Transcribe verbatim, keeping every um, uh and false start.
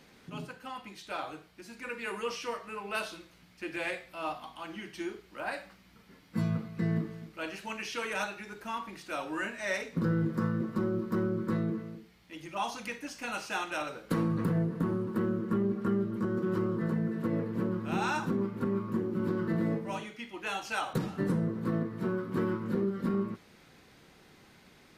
So it's the comping style. This is going to be a real short little lesson today uh, on YouTube, right? But I just wanted to show you how to do the comping style. We're in A. And you can also get this kind of sound out of it. Huh? For all you people down south.